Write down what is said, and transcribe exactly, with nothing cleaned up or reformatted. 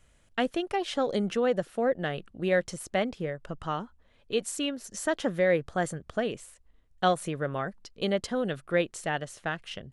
I think I shall enjoy the fortnight we are to spend here, Papa. It seems such a very pleasant place," Elsie remarked, in a tone of great satisfaction.